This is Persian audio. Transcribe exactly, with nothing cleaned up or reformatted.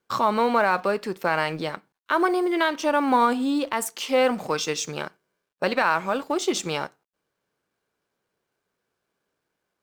خامه و مربای توت فرنگیم. اما نمیدونم چرا ماهی از کرم خوشش میاد. ولی به هر حال خوشش میاد.